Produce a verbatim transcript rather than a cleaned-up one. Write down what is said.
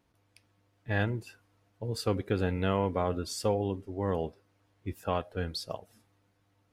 And, also because I know about the soul of the world, he thought to himself.